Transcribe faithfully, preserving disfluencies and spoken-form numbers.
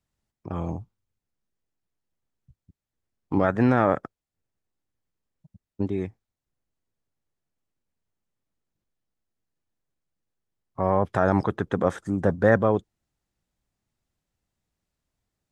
اه. وبعدين عندي. اه، بتاع لما كنت بتبقى في الدبابة و...